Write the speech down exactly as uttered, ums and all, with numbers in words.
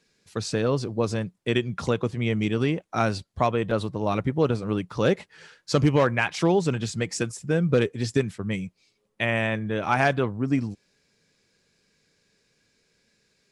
for sales, it wasn't, it didn't click with me immediately, as probably it does with a lot of people. It doesn't really click. Some people are naturals and it just makes sense to them, but it, it just didn't for me. And I had to really